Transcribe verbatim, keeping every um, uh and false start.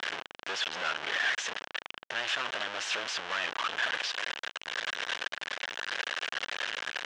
This was not a mere accident, and I felt that I must throw some light upon matters.